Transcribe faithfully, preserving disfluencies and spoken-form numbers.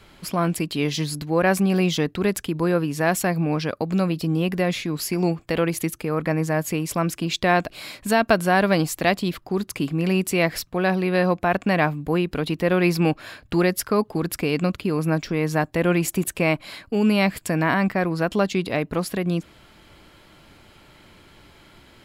Poslanci tiež zdôraznili, že turecký bojový zásah môže obnoviť niekdajšiu silu teroristickej organizácie Islamský štát. Západ zároveň stratí v kurdských milíciách spoľahlivého partnera v boji proti terorizmu. Turecko kurdské jednotky označuje za teroristické. Únia chce na Ankaru zatlačiť aj prostredníctvom